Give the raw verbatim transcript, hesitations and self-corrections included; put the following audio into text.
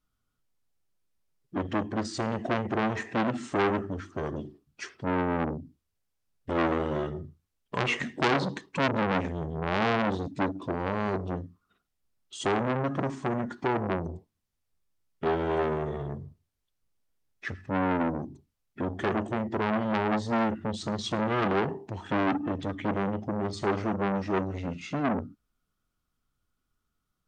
Eu tô precisando comprar uns periféricos, cara. Tipo, é, acho que quase que tudo mesmo. Mouse, teclado. Só o meu microfone que tá bom. É, tipo, eu quero comprar um mouse com sensor melhor, porque eu tô querendo começar a jogar uns jogos de tiro.